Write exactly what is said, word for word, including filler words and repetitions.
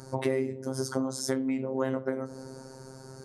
Ok, entonces conoces el vino bueno, pero